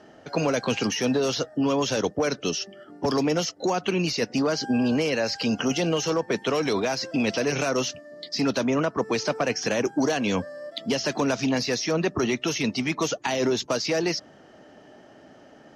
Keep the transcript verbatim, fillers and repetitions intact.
como la construcción de dos nuevos aeropuertos, por lo menos cuatro iniciativas mineras que incluyen no solo petróleo, gas y metales raros, sino también una propuesta para extraer uranio, y hasta con la financiación de proyectos científicos aeroespaciales